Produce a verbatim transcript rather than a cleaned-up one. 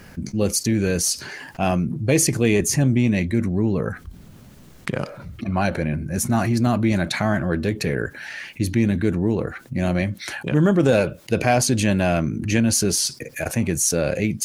let's do this. Um, basically, it's him being a good ruler. Yeah. In my opinion, it's not, he's not being a tyrant or a dictator. He's being a good ruler. You know what I mean? Yeah. Remember the, the passage in um, Genesis, I think it's uh, eighteen